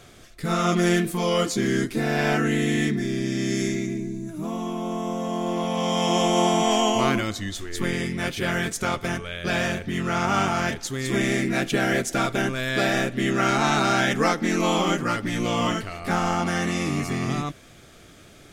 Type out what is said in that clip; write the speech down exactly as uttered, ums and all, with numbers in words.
coming for to carry me home. Why don't you swing, swing that chariot, stop and let, let me ride. Swing, swing that chariot, stop and let, let me ride. Rock me, Lord, rock me, Lord, come and easy.